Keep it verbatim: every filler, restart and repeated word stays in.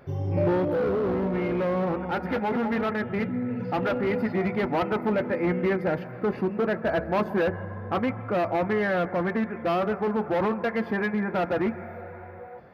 আজকে মধুর মিলনের দিন আমরা পেয়েছি দিদিকে ওয়ান্ডারফুল একটা এমবিএন্স, এত সুন্দর একটা অ্যাটমসফিয়ার। আমি কমিটির দাদাদের বলবো বরণটাকে সেরে নিতে তাড়াতাড়ি।